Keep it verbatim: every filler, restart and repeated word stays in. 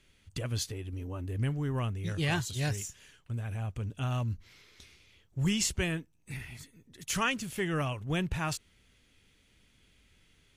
devastated me one day. Remember we were on the air yeah, across the street yes. when that happened. Um, we spent trying to figure out when past